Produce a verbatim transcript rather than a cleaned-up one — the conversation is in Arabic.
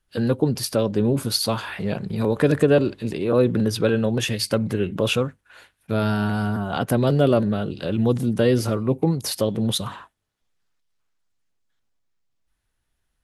انكم تستخدموه في الصح. يعني هو كده كده ال إيه آي بالنسبة لي انه مش هيستبدل البشر، فأتمنى لما ال- الموديل ده يظهر لكم تستخدموه صح.